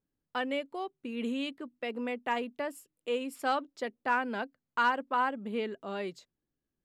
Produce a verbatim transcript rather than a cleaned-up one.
अनेको पीढ़ीक पेगमेटाइट्स एहि सब चट्टानक आर पार भेल अछि।